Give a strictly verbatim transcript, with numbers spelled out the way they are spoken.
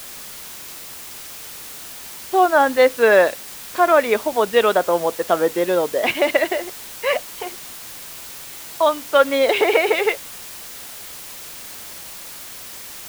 そうなんです。カロリーほぼゼロだと思って食べてるので。ほんとに。